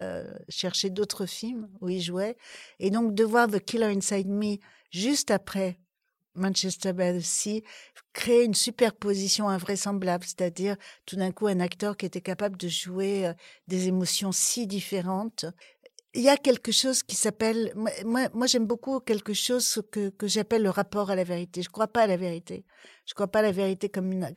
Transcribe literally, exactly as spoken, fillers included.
euh, chercher d'autres films où il jouait. Et donc, de voir The Killer Inside Me juste après Manchester by the Sea créer une superposition invraisemblable, c'est-à-dire tout d'un coup un acteur qui était capable de jouer euh, des émotions si différentes. Il y a quelque chose qui s'appelle, moi, moi j'aime beaucoup quelque chose que, que j'appelle le rapport à la vérité. Je ne crois pas à la vérité. Je ne crois pas à la vérité comme une,